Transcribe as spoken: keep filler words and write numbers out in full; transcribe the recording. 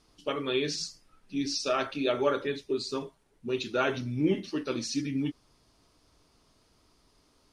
os paranaenses que, que agora têm à disposição uma entidade muito fortalecida e muito